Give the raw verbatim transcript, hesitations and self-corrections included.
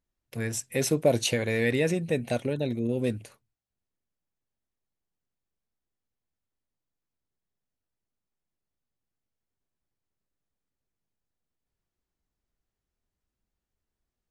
Entonces es súper chévere, deberías intentarlo en algún momento.